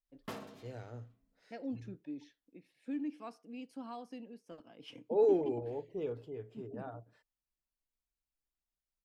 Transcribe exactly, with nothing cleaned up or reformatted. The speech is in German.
Ja. Sehr untypisch. Ich fühle mich fast wie zu Hause in Österreich. Oh, okay, okay, okay, ja.